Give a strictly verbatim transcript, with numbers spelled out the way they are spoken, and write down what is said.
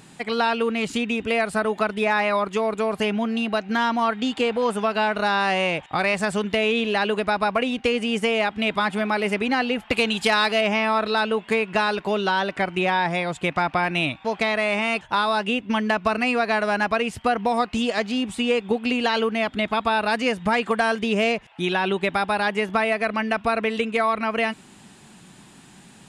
लालू ने CD player शुरू कर दिया है और जोर जोर से मुन्नी बदनाम और डीके बोस वगाड़ रहा है। और ऐसा सुनते ही लालू के पापा बड़ी तेजी से अपने पांचवें माले से बिना लिफ्ट के नीचे आ गए हैं और लालू के गाल को लाल कर दिया है उसके पापा ने। वो कह रहे हैं आवा गीत मंडप पर नहीं वगाड़वाना, पर इस पर बहुत ही अजीब सी एक गुगली लालू ने अपने पापा राजेश भाई को डाल दी है कि लालू के पापा राजेश भाई अगर मंडप पर बिल्डिंग के और नवरे